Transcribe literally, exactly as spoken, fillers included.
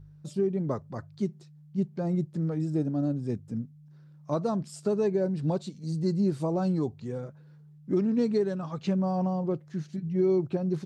söyleyeyim, bak bak git. Git, ben gittim izledim, analiz ettim. Adam stada gelmiş, maçı izlediği falan yok ya. Önüne gelene hakeme ana avrat küfür diyor. Kendi